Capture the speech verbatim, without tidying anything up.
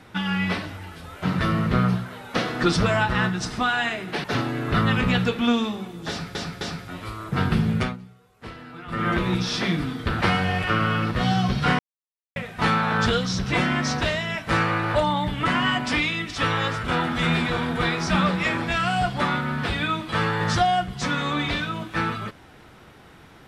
Cause where I am is fine. I never get the blues when I'm wearing these shoes. I just can't stay. All my dreams just blow me away. So if no one knew, it's up to you.